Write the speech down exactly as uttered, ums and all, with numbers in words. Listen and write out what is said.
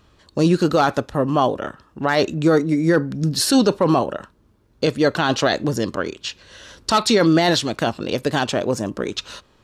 when you could go out the promoter, right? You're, you're, you're sue the promoter if your contract was in breach. Talk to your management company if the contract was in breach.